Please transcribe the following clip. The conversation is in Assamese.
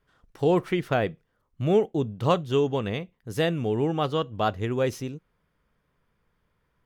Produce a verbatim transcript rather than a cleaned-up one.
ফ'ৰ থ্ৰী ফাইভ মোৰ উদ্ধত যৌৱনে যেন মৰুৰ মাজত বাট হেৰুৱাইছিল